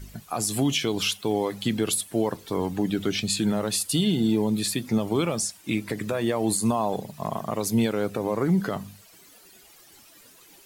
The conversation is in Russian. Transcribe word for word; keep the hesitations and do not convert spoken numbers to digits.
озвучил, что киберспорт будет очень сильно расти, и он действительно вырос. И когда я узнал размеры этого рынка,